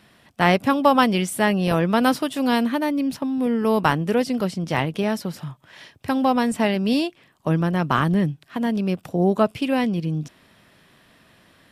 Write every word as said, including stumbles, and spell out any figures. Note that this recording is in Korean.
나의 평범한 일상이 얼마나 소중한 하나님 선물로 만들어진 것인지 알게 하소서. 평범한 삶이 얼마나 많은 하나님의 보호가 필요한 일인지